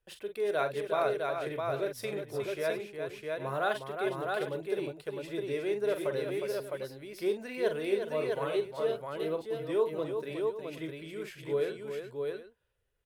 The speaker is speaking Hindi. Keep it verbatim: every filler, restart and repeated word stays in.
महाराष्ट्र के राज्यपाल श्री भगत सिंह कोश्यारी, महाराष्ट्र के मुख्यमंत्री मुख्यमंत्री देवेंद्र फडणवीस, केंद्रीय रेल और वाणिज्य एवं उद्योग मंत्री श्री पीयूष गोयल,